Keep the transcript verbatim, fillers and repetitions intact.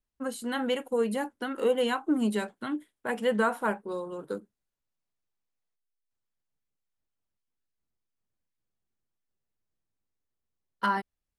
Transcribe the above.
Başından beri koyacaktım. Öyle yapmayacaktım. Belki de daha farklı olurdu.